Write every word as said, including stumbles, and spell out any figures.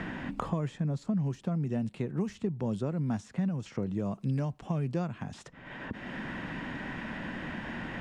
کارشناسان هشدار میدن که رشد بازار مسکن استرالیا ناپایدار هست.